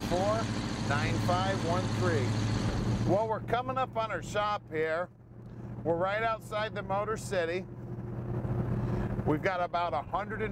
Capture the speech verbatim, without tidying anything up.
four nine five one three. Well, we're coming up on our shop here. We're right outside the Motor City. We've got about one hundred